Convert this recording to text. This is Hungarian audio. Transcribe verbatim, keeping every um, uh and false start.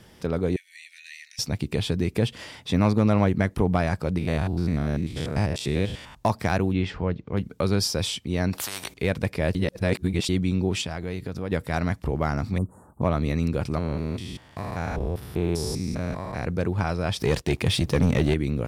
tényleg a jövő év elején lesz nekik esedékes, és én azt gondolom, hogy megpróbálják addig elhúzni a lehetséget, akár úgy is, hogy, hogy az összes ilyen cég érdekelt és bingóságaikat, vagy akár megpróbálnak még valamilyen ingatlan akár beruházást értékesíteni egyéb ingatlan.